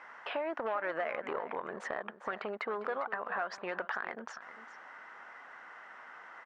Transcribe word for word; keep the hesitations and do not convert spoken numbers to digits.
"Carry the water there," the old woman said, pointing to a little outhouse near the pines.